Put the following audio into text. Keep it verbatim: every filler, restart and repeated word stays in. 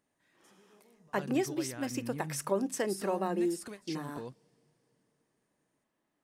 A dnes by sme si to tak skoncentrovali na